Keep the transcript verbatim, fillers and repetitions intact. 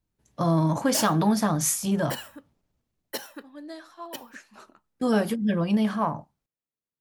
嗯、会想东想西的，会内耗是吗？对，就很容易内耗。